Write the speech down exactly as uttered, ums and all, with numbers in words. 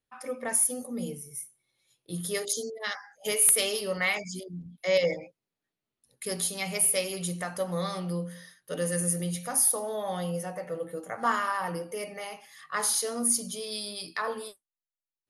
quatro para cinco meses. E que eu tinha receio, né, de é, que eu tinha receio de estar tomando todas essas medicações, até pelo que eu trabalho, ter, né, a chance de ali